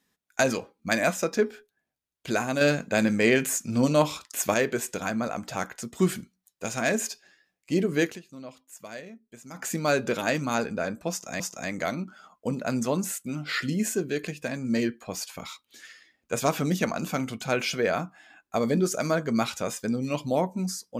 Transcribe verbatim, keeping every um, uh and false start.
Also, mein erster Tipp: Plane deine Mails nur noch zwei bis dreimal am Tag zu prüfen. Das heißt, geh du wirklich nur noch zwei bis maximal dreimal in deinen Posteingang und ansonsten schließe wirklich dein Mail-Postfach. Das war für mich am Anfang total schwer, aber wenn du es einmal gemacht hast, wenn du nur noch morgens und